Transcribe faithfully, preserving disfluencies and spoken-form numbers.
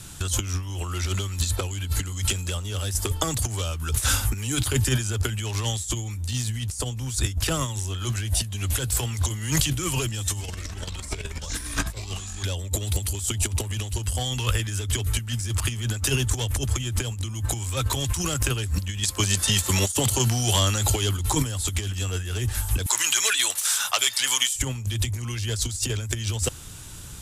À ce jour, le jeune homme disparu depuis le week-end dernier reste introuvable. Mieux traiter les appels d'urgence au dix-huit, cent douze et quinze, l'objectif d'une plateforme commune qui devrait bientôt voir le jour en Deux-Sèvres. Favoriser la rencontre entre ceux qui ont envie d'entreprendre et les acteurs publics et privés d'un territoire propriétaire de locaux vacants. Tout l'intérêt du dispositif Mon Centre-Bourg a un incroyable commerce auquel vient d'adhérer la commune de Mauléon. Avec l'évolution des technologies associées à l'intelligence